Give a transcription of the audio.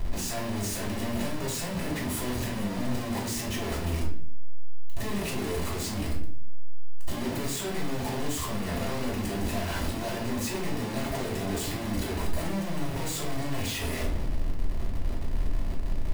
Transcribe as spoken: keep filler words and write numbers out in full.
Salve sta diventando sempre più forte nel mondo in questi giorni. Perché è così? Le persone non conoscono la parola di verità, la redenzione dell'acqua e dello spirito, quindi non possono nascere.